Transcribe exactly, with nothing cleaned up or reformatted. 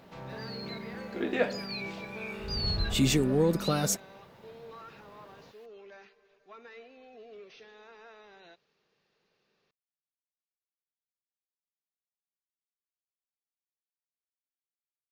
Good idea. She's your world-class.